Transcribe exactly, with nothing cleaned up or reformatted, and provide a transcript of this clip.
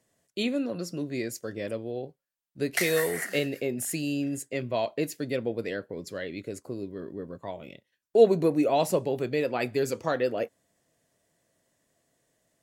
even though this movie is forgettable, the kills and, and scenes involved, it's forgettable with air quotes, right? Because clearly we're, we're recalling it. Well, we, but we also both admitted, like, there's a part that, like,